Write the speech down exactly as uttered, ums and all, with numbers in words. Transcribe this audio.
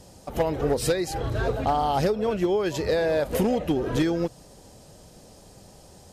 Falando com vocês, a reunião de hoje é fruto de um